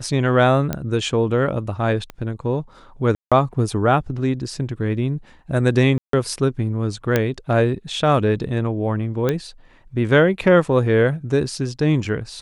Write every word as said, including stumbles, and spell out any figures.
Passing around the shoulder of the highest pinnacle, where the rock was rapidly disintegrating and the danger of slipping was great, I shouted in a warning voice, "Be very careful here, this is dangerous."